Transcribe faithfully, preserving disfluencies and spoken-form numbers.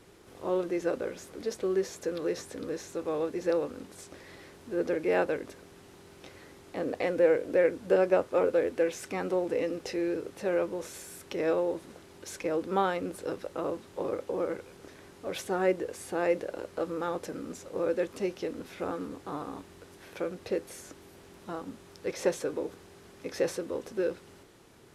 all of these others. Just a list and list and lists of all of these elements that are gathered. And, and they're, they're dug up, or they're, they're scandaled into terrible scale, scaled mines of, of or, or, or side, side of mountains, or they're taken from, uh, from pits um, accessible, accessible to the